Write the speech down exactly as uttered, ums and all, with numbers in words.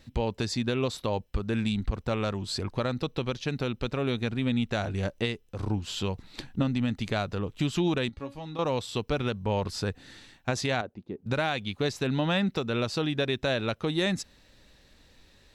ipotesi dello stop dell'import alla Russia. Il quarantotto per cento del petrolio che arriva in Italia è russo, non dimenticatelo. Chiusura in profondo rosso per le borse asiatiche. Draghi, questo è il momento della solidarietà e l'accoglienza.